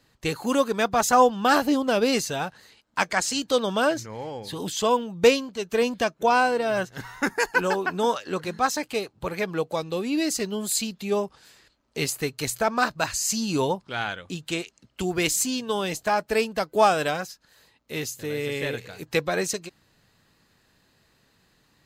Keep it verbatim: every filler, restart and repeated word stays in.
Te juro que me ha pasado más de una vez, ¿ah? ¿eh? A casito nomás, no. Son veinte, treinta cuadras. Lo, no, lo que pasa es que, por ejemplo, cuando vives en un sitio este, que está más vacío, claro, y que tu vecino está a treinta cuadras, este, te parece, cerca. Te parece que